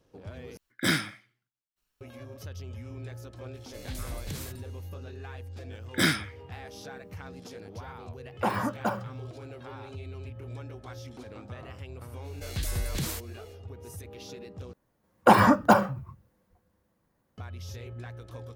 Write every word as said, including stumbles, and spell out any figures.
Touching you next up on the chick. I saw it in the liver full of life, then it holds ass shot at Kylie Jenner. Driving with an ass guy. I'm a winner, really ain't no need to wonder why she with him. Better hang the phone up, then I roll up with the sickest shit it throws. Body shaped like a Coca